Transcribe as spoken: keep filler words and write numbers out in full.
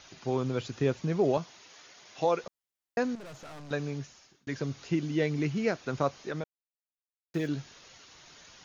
på universitetsnivå. Har ändrats anläggnings liksom tillgängligheten för att jag menar, till